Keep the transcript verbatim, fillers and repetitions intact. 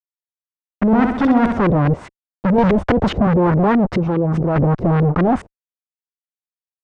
Маски не особились. Ей достаточно было глянуть тяжелым взглядом темных глаз,